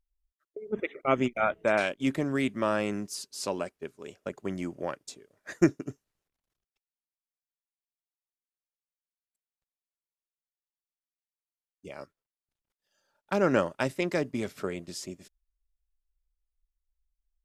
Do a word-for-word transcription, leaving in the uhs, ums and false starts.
With the caveat that you can read minds selectively, like when you want to. Yeah. I don't know. I think I'd be afraid to see the